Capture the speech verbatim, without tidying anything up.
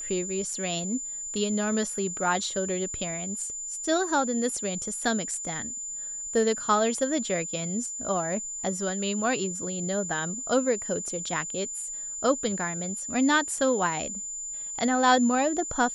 previous reign, the enormously broad-shouldered appearance still held in this reign to some extent, though the collars of the jerkins, or, as one may more easily know them, overcoats or jackets, open garments, were not so wide, and allowed more of the puff